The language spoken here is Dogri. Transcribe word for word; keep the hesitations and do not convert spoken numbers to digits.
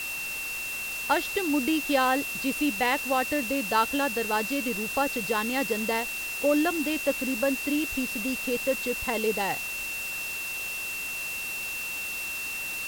अश्टमुडी कयाल, जिसी बैकवाटर दे दाखला दरवाजे दे रूपा च जानेआ जंदा ऐ, कोल्लम दे तकरीबन त्रीह् फीसदी खेतर च फैले दा ऐ।